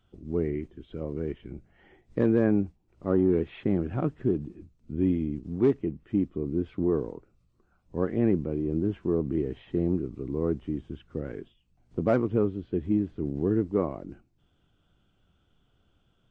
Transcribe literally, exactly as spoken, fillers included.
way to salvation? And then, are you ashamed? How could the wicked people of this world, or anybody in this world, be ashamed of the Lord Jesus Christ? The Bible tells us that He is the Word of God.